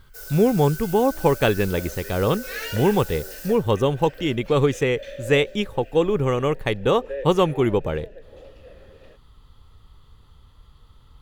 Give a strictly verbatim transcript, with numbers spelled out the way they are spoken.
মোৰ মনটো বৰ ফৰকাল যেন লাগিছে কাৰণ মোৰ মতে মোৰ হজম শক্তি এনেকুৱা হৈছে যে ই সকলো ধৰণৰ খাদ্য হজম কৰিব পাৰে।